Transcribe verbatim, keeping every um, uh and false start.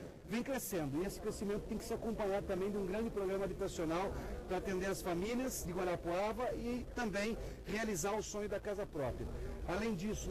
vem crescendo. E esse crescimento tem que ser acompanhado também de um grande programa habitacional para atender as famílias de Guarapuava e também realizar o sonho da casa própria. Além disso,